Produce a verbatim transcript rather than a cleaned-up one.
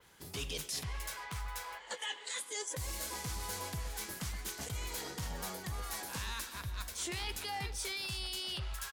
Dig it. Trick or treat.